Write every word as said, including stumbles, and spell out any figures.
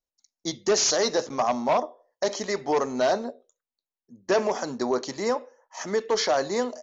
إدى سعيد أث معمر أكلي بورنان دا محمد وكلي حميطو شعلي